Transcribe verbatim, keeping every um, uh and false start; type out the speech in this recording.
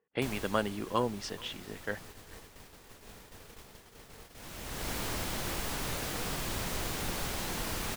Pay me the money you owe me, said Cheeseacre.